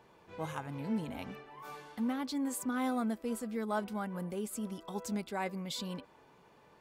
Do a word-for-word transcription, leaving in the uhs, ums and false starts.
will have a new meaning. Imagine the smile on the face of your loved one when they see the ultimate driving machine